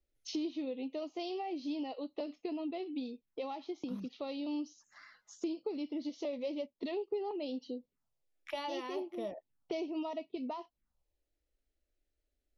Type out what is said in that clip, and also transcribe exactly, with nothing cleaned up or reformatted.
Te juro. Então você imagina o tanto que eu não bebi. Eu acho assim, que foi uns cinco litros de cerveja tranquilamente. Caraca! Teve, teve uma hora que bateu.